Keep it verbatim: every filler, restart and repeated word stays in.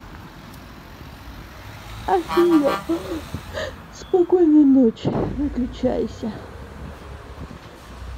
Афина, спокойной ночи, выключайся.